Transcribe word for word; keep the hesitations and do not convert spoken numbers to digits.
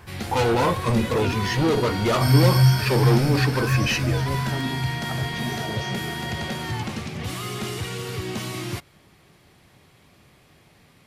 Cola en precisió variable sobre una superfície.